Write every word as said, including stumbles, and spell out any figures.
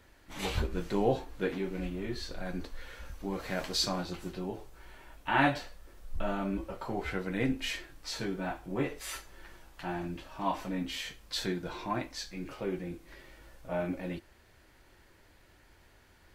look at the door that you're going to use and work out the size of the door. Add um, a quarter of an inch to that width and half an inch to the height, including um, any